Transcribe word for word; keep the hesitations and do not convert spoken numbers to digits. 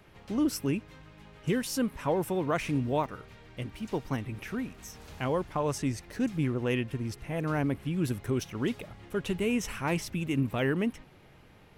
Loosely, here's some powerful rushing water and people planting trees. Our policies could be related to these panoramic views of Costa Rica. For today's high-speed environment,